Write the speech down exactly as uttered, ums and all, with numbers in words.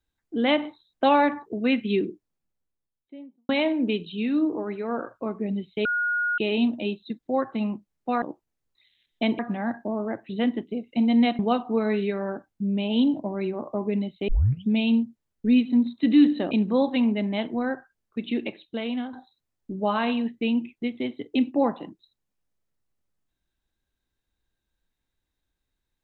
Let's start with you. Since when did you or your organization become a supporting partner and partner or representative in the net? What were your main or your organization's main reasons to do so? Involving the network, could you explain us why you think this is important?